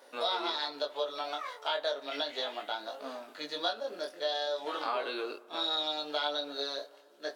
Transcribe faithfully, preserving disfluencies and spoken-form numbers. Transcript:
அந்த பொருளெல்லாம் காட்டாறு மாதிரிலாம் செய்ய மாட்டாங்க. இது மாதிரி இந்த ஆடுகள், இந்த ஆளுங்க, இந்த